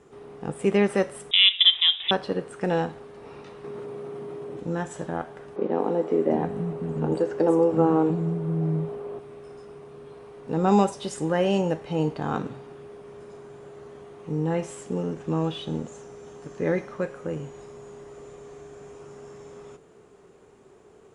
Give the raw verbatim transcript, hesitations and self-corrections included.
Now see, there's that touch it, it's gonna mess it up. We don't want to do that. So I'm just gonna move on. And I'm almost just laying the paint on. In nice smooth motions, but very quickly.